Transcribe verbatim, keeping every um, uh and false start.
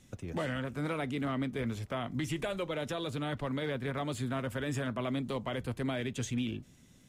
Bueno, la tendrán aquí nuevamente, nos está visitando para charlas una vez por mes. Beatriz Ramos es una referencia en el Parlamento para estos temas de derecho civil.